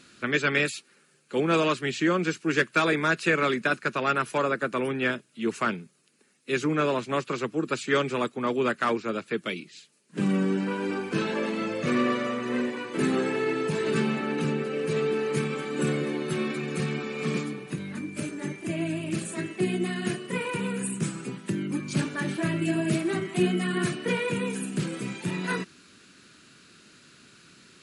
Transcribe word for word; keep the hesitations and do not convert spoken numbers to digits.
A més a més, que una de les missions és projectar la imatge i realitat catalana fora de Catalunya, i ho fan. És una de les nostres aportacions a la coneguda causa de fer país.